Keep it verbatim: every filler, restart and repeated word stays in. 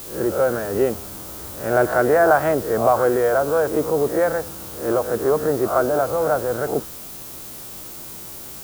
Grito de Medellín. En la alcaldía de la gente, bajo el liderazgo de Fico Gutiérrez, el objetivo principal de las obras es recuperar